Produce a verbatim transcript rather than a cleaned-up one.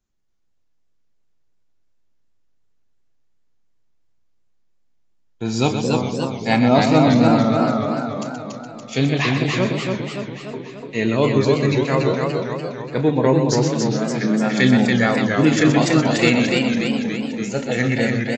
بالظبط اه، يعني اصلا فيلم الحريفه اللي هو الجزء الثاني بتاعه ده، جابوا مروان موسى في الفيلم بتاعه، طول الفيلم اصلا اغاني، بالذات اغاني راب.